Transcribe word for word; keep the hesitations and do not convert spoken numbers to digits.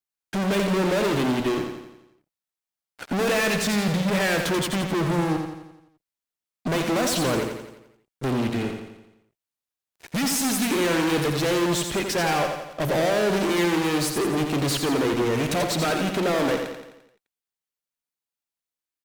who make more money than you do? What attitude do you have towards people who make less money than you do? This is the area that James picks out of all the areas that we can discriminate in. He talks about economic